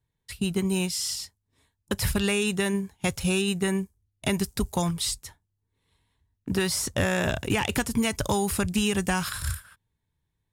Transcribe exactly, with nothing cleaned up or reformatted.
geschiedenis, het verleden, het heden en de toekomst. Dus uh, ja, ik had het net over Dierendag.